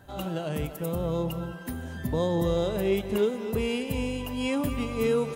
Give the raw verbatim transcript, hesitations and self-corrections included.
lời câu bầu ơi thương bi nhiều điều